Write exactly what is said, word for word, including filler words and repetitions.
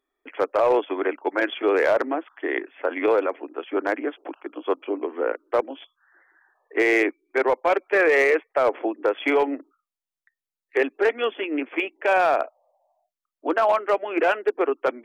el tratado sobre el comercio de armas que salió de la Fundación Arias, porque nosotros lo redactamos. Eh, pero aparte de esta fundación, el premio significa una honra muy grande, pero también